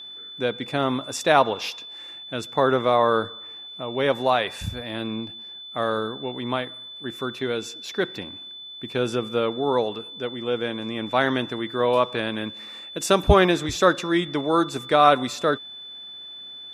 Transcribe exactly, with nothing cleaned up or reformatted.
that become established as part of our uh, way of life and our what we might refer to as scripting because of the world that we live in and the environment that we grow up in. And at some point as we start to read the words of God, we start